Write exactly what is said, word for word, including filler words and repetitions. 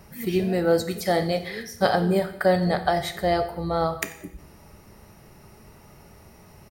filime bazwi cyane nka Aamir Khan na Ashkay Kumar.